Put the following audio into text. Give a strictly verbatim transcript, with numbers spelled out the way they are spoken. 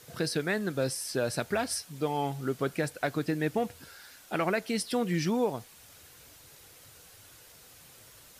après semaine, bah, ça a sa place dans le podcast À côté de mes pompes. Alors la question du jour,